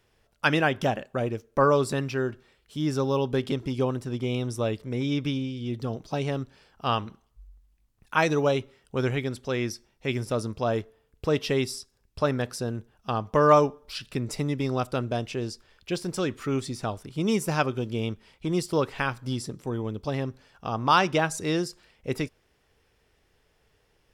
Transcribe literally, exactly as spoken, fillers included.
I mean, I get it, right? If Burrow's injured, he's a little bit gimpy going into the games. Like, maybe you don't play him. Um, either way, whether Higgins plays, Higgins doesn't play, play Chase, play Mixon. Uh, Burrow should continue being left on benches just until he proves he's healthy. He needs to have a good game. He needs to look half decent before you're willing to play him. Uh, my guess is it takes